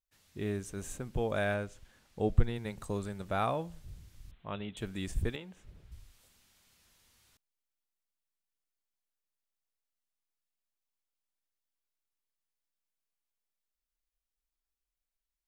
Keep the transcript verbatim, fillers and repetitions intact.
is as simple as opening and closing the valve on each of these fittings.